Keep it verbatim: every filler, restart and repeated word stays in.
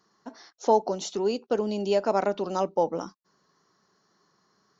Fou construït per un indià que va retornar al poble.